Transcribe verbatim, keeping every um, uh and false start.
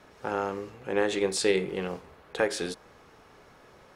Um, and as you can see, you know, Texas